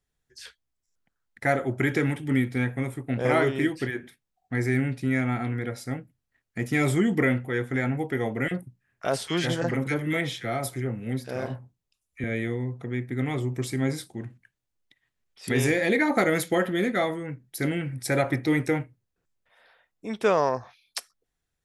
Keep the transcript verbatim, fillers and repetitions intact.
Cara, o preto é muito bonito, né? Quando eu fui É comprar, eu queria o bonito. preto, mas aí não tinha na- a numeração. Aí tinha azul e o branco. Aí eu falei, ah, não vou pegar o branco, Ah, porque suja, acho que o né? branco deve manchar, suja muito e É, tal. E aí eu acabei pegando o azul por ser mais escuro. Mas sim. é, é legal, cara, é um esporte bem legal, viu? Você não se adaptou, então? Então,